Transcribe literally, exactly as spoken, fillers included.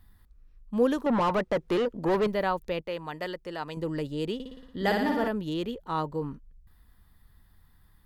முலுகு மாவட்டத்தில் கோவிந்தராவ்பேட்டை மண்டலத்தில் அமைந்துள்ள ஏரி லக்னவரம் ஏரி ஆகும்.